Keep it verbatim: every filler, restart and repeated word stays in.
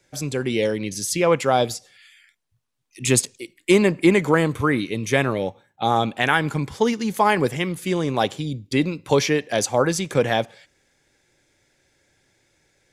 in dirty air. He needs to see how it drives just in a, in a Grand Prix in general. Um, and I'm completely fine with him feeling like he didn't push it as hard as he could have.